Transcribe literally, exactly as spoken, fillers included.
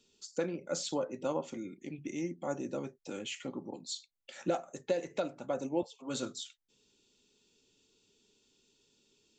بس تاني اسوأ اداره في الام بي اي بعد اداره آه، شيكاغو بولز. لا التال- التالتة بعد الوولز والويزردز.